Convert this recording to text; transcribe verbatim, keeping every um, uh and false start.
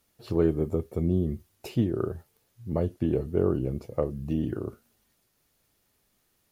Speculated that the name "Tyr" might be a variant of Deer.